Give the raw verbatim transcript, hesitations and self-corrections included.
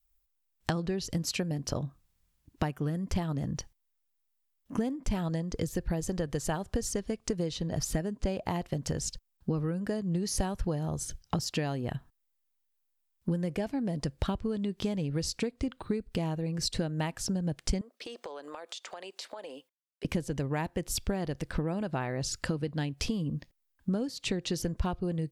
Elders Instrumental by Glenn Townend. Glenn Townend is the president of the South Pacific Division of Seventh-day Adventist, Wahroonga, New South Wales, Australia. When the government of Papua New Guinea restricted group gatherings to a maximum of ten people in March twenty twenty because of the rapid spread of the coronavirus, COVID nineteen, most churches in Papua New